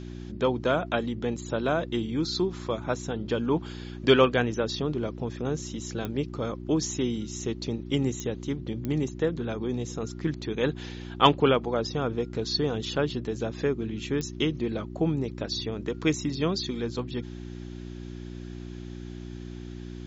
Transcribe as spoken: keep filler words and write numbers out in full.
Daouda, Ali Ben Salah et Youssouf Hassan Diallo de l'organisation de la conférence islamique O C I. C'est une initiative du ministère de la Renaissance culturelle en collaboration avec ceux en charge des affaires religieuses et de la communication. Des précisions sur les objectifs